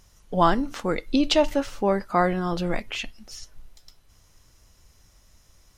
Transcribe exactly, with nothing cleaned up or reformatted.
one for each of the four cardinal directions.